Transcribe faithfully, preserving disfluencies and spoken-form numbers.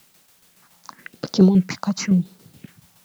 покемон пикачу